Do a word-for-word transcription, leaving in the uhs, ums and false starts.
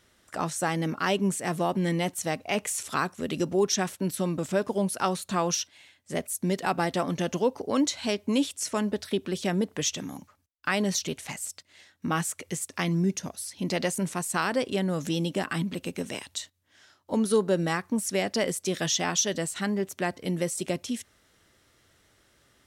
auf seinem eigens erworbenen Netzwerk X fragwürdige Botschaften zum Bevölkerungsaustausch, setzt Mitarbeiter unter Druck und hält nichts von betrieblicher Mitbestimmung. Eines steht fest: Musk ist ein Mythos, hinter dessen Fassade er nur wenige Einblicke gewährt. Umso bemerkenswerter ist die Recherche des Handelsblatt Investigativ